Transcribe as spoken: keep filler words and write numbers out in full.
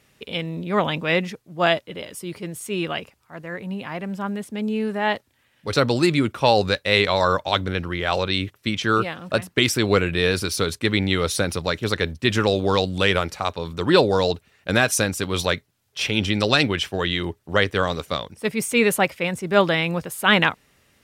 in your language what it is. So you can see, like, are there any items on this menu that... Which I believe you would call the A R, augmented reality feature. Yeah, okay. That's basically what it is. So it's giving you a sense of, like, here's like a digital world laid on top of the real world. In that sense, it was like changing the language for you right there on the phone. So if you see this, like, fancy building with a sign out